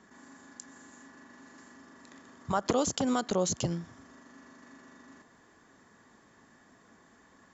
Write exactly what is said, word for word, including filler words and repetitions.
матроскин матроскин